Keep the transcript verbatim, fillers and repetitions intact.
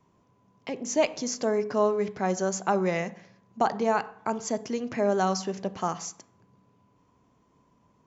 exact historical reprisals are rare but there are unsettling parallels with the past